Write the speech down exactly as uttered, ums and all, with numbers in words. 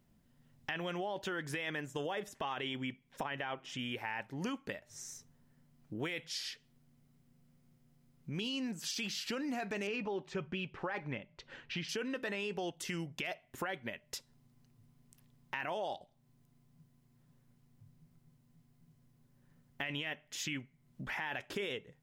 And when Walter examines the wife's body, we find out she had lupus, which means she shouldn't have been able to be pregnant. She shouldn't have been able to get pregnant at all. And yet she had a kid